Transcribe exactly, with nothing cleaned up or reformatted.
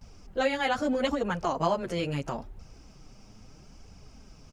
แล้วยังไงแล้วคือมึงได้คุยกับมันต่อเพราะว่ามันจะยังไงต่อ